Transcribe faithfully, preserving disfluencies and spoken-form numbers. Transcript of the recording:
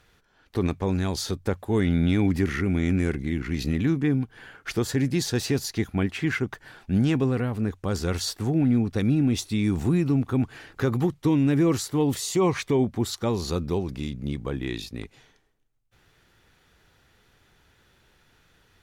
то наполнялся такой неудержимой энергией и жизнелюбием, что среди соседских мальчишек не было равных по озорству, неутомимости и выдумкам, как будто он наверстывал все, что упускал за долгие дни болезни.